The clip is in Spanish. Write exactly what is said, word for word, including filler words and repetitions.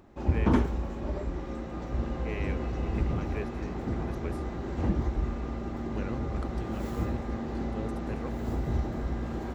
¿Crees que qué animal crees que vino después? Bueno, a continuar con el, todo este terror.